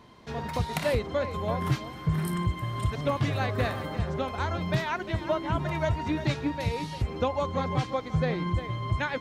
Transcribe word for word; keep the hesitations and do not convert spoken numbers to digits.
Motherfucking stage, first of all. It's gonna be like that. It's gonna, I don't, man, I don't give a fuck how many records you think you made. Don't walk across my fucking stage. Now, if